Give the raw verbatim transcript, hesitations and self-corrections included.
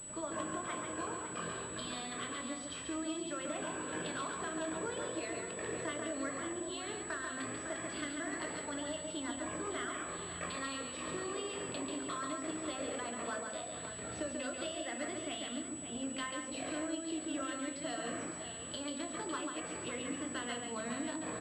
Cool. So high school, and I have just truly enjoyed it. And also, I'm an employee here. So I've been working here from September of twenty eighteen up until now, and I truly and can honestly say that I've loved it. So no day is ever the same. These guys truly keep you on your toes, and just the life experiences that I've learned